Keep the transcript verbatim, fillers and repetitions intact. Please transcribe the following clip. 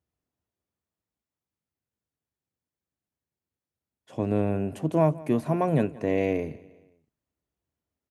저는 초등학교 삼 학년 때